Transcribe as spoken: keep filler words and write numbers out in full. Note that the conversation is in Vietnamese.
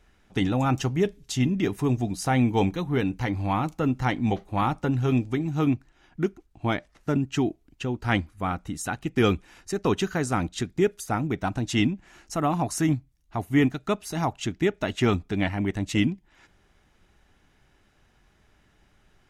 Tỉnh Long An cho biết chín địa phương vùng xanh gồm các huyện Thạnh Hóa, Tân Thạnh, Mộc Hóa, Tân Hưng, Vĩnh Hưng, Đức Huệ, Tân Trụ, Châu Thành và thị xã Kiết Tường sẽ tổ chức khai giảng trực tiếp sáng mười tám tháng chín. Sau đó học sinh, học viên các cấp sẽ học trực tiếp tại trường từ ngày hai mươi tháng chín.